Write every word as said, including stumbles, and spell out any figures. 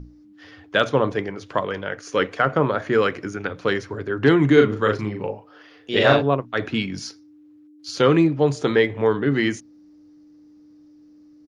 That's what I'm thinking is probably next. Like, Capcom, I feel like, is in that place where they're doing good with Resident Evil. They yeah. have a lot of I Ps. Sony wants to make more movies.